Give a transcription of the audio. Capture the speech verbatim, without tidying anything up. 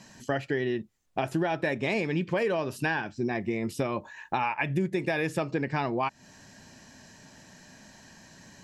frustrated uh, throughout that game, and he played all the snaps in that game. So uh, I do think that is something to kind of watch.